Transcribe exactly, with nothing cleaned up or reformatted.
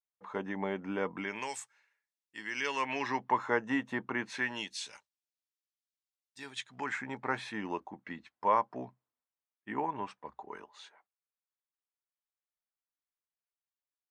необходимое для блинов, и велела мужу походить и прицениться. Девочка больше не просила купить папу, и он успокоился.